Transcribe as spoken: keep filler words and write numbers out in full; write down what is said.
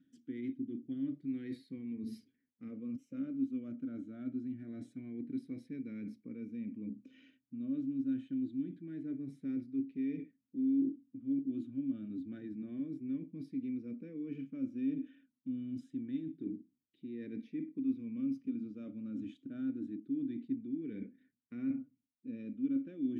respeito do quanto nós somos avançados ou atrasados em relação a outras sociedades. Por exemplo, nós nos achamos muito mais avançados do que o, os romanos, mas nós não conseguimos até hoje fazer um cimento que era típico dos romanos, que eles usavam nas estradas e tudo, e que dura, a, é, dura até hoje.